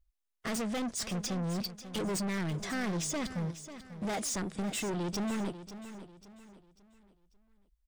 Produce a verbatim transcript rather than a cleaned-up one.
As events continued, it was now entirely certain that something truly demonic